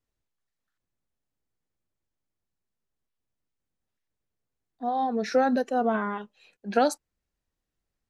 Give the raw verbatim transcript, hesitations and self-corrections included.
اه، مشروع ده تبع دراسة.